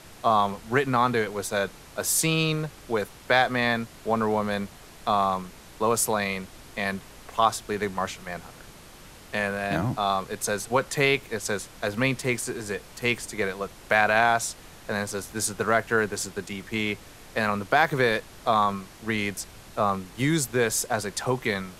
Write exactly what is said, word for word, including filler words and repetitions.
um, written onto it was that a scene with Batman, Wonder Woman, um, Lois Lane, and possibly the Martian Manhunter. And then no. um, it says, what take? It says, as many takes as it takes to get it look badass. And then it says, this is the director, this is the D P. And on the back of it um, reads, um, use this as a token